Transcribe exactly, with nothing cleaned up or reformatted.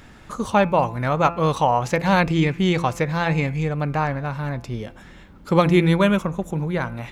คือคอยบอกนะว่าแบบเออขอเซตห้านาทีนะพี่ขอเซตห้านาทีนะพี่แล้วมันได้ไหมล่ะห้านาทีอ่ะคือบางทีนี้เว้นเป็นคนควบคุมทุกอย่างไง